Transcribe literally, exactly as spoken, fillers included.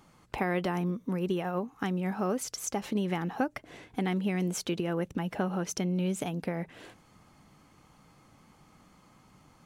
Paradigm Radio. I'm your host, Stephanie Van Hook, and I'm here in the studio with my co-host and news anchor,